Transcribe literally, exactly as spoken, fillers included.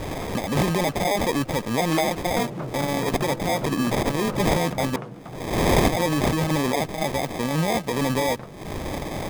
Now, this is going to cause that you take one laptop, and it's going to cause that you three percent of the... How do you see how many laptops actually in here? We're going to go